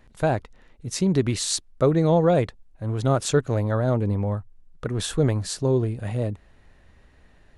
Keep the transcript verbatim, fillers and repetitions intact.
In fact, it seemed to be spouting all right and was not circling around anymore, but was swimming slowly ahead.